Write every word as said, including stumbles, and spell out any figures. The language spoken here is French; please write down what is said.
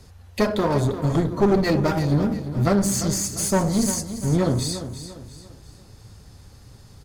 quatorze rue Colonel Barillon, vingt-six, cent dix, Nyons